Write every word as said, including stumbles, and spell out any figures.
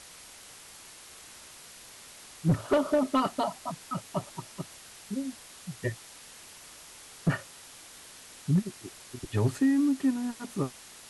え、女性向けのやつ